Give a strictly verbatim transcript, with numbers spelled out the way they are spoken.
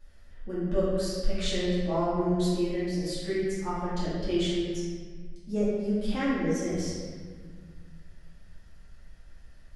When books, pictures, ballrooms, theaters, and streets offer temptations, yet you can resist.